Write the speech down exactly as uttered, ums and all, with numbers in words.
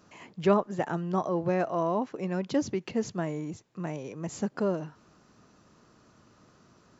jobs that I'm not aware of you know just because my my my circle